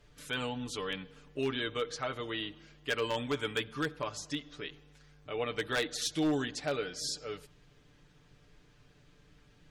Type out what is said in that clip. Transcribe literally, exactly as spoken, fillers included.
films or in audiobooks, however we get along with them, they grip us deeply. Uh, one of the great storytellers of